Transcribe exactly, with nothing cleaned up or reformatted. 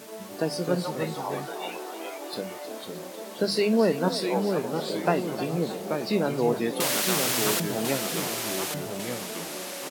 在四分之内就会真真，这是因为那是因为那时代的经验，既然罗杰做，既然罗杰同样的同样的。